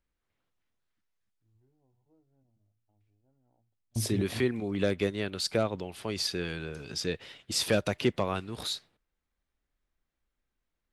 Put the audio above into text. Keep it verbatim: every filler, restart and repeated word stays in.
C'est le film où il a gagné un Oscar. Dans le fond, il se, c'est- il se fait attaquer par un ours.